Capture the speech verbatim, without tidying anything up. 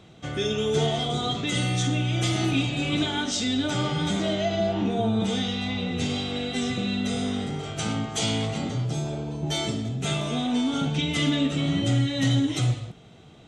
The wall between us, you know, they're more away. Now I'm looking again.